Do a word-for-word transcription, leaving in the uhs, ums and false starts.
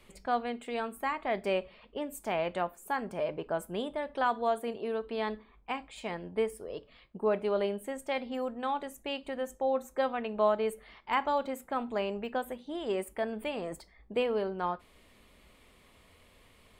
Coventry on Saturday instead of Sunday because neither club was in European action this week. Guardiola insisted he would not speak to the sports governing bodies about his complaint because he is convinced they will not